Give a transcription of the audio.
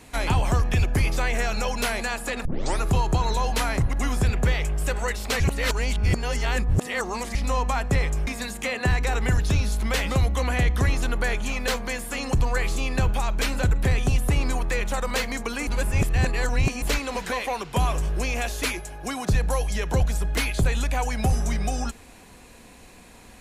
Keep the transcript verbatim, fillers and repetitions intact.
I was hurt in the bitch, I ain't had no name. Now I said running for a ball of low mine. We was in the back, separated snakes. That ring, you know, y'all ain't that run. You know about that. He's in the scat, now I got a mirror jeans to match. Remember, grandma had greens in the back. You ain't never been seen with them racks. You ain't never pop beans out the pack. You ain't seen me with that. Try to make me believe the seen that ring. He seen them a come from the bottle. We ain't had shit. We was just broke, yeah, broke as a bitch. Say, look how we move, we move.